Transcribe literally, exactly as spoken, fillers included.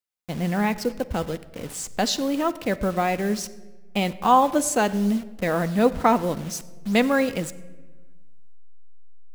and interacts with the public, especially healthcare providers, and all of a sudden there are no problems. Memory is